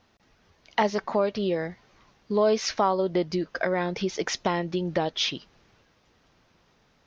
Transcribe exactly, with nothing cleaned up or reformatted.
As a courtier, Lois followed the Duke around his expanding duchy.